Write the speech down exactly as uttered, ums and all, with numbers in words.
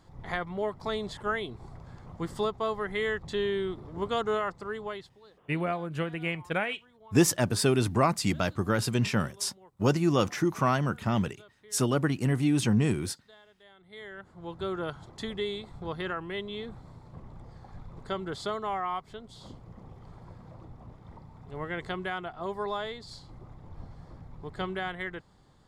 have more clean screen. We flip over here to, we'll go to our three-way split. Be well, enjoy the game tonight. This episode is brought to you by Progressive Insurance. Whether you love true crime or comedy, celebrity interviews or news. Down here, we'll go to two D, we'll hit our menu, we'll come to sonar options, and we're going to come down to overlays. We'll come down here to